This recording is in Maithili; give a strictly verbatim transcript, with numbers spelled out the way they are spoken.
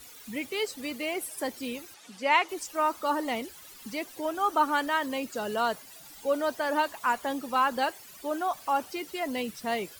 ब्रिटिश विदेश सचिव जैक स्ट्रॉ कहलनि जे कोनो बहाना नहि चलत, कोनो तरहक आतंकवादक कोनो औचित्य नहि छैक।